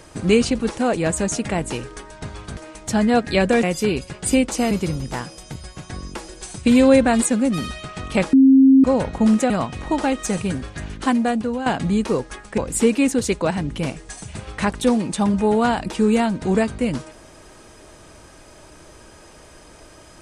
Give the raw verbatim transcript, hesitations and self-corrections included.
네 시부터 여섯 시까지, 저녁 여덟 시까지 세차해드립니다. 비오의 방송은 객고 공정하고 포괄적인 한반도와 미국, 그 세계 소식과 함께 각종 정보와 교양, 오락 등